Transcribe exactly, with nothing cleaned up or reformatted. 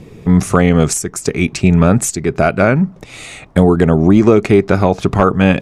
frame of six to eighteen months to get that done. And we're going to relocate the health department